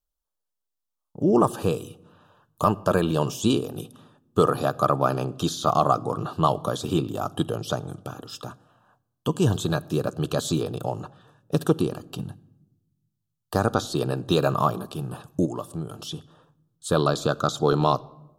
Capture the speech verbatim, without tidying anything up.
Olaf hei, Kantarelli on sieni, pörheäkarvainen kissa Aragorn naukaisi hiljaa tytön sängyn päädystä. Tokihan sinä tiedät, mikä sieni on, etkö tiedäkin? Kärpäsienen tiedän ainakin, Olaf myönsi. Sellaisia kasvoi maat